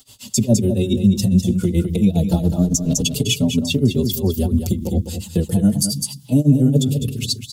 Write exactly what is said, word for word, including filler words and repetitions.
Together, they intend to create A I guidelines and educational materials for young people, their parents, and their educators.